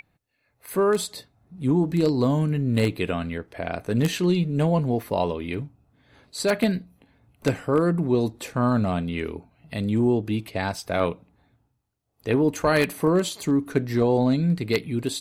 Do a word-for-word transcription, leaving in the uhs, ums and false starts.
First, you will be alone and naked on your path. Initially, no one will follow you. Second, the herd will turn on you, and you will be cast out. They will try at first through cajoling to get you to